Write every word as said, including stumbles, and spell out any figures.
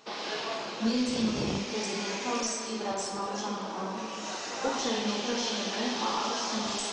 Między innymi prezydent Polski wraz z małżonką uprzejmie prosimy o